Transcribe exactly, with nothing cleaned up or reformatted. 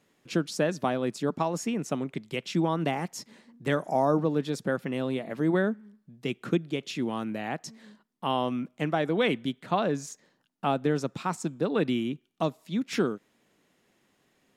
church says violates your policy and someone could get you on that. There are religious paraphernalia everywhere. They could get you on that. Um, and by the way, because uh, there's a possibility of future